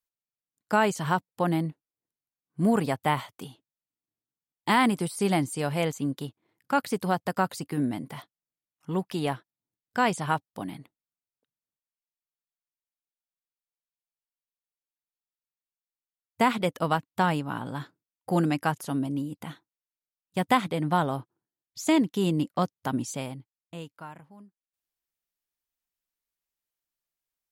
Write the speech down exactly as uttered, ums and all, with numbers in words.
Kaisa Happonen, Murja tähti. Äänitys Silensio Helsinki kaksituhattakaksikymmentä. Lukija Kaisa Happonen. Tähdet ovat taivaalla, kun me katsomme niitä. Ja tähden valo, sen kiinni ottamiseen, ei karhun.